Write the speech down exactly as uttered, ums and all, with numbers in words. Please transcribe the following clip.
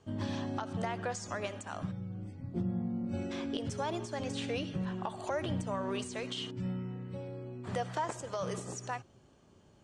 of Negros Oriental. In twenty twenty-three, according to our research, the festival is expected